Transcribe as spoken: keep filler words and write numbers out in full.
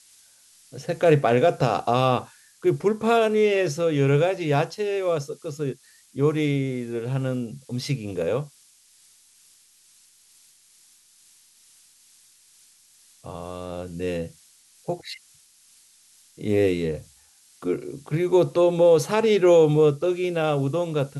색깔이 빨갛다. 아, 그 불판 위에서 여러 가지 야채와 섞어서 요리를 하는 음식인가요? 아, 네. 혹시 예, 예. 그, 그리고 또 뭐 사리로 뭐 떡이나 우동 같은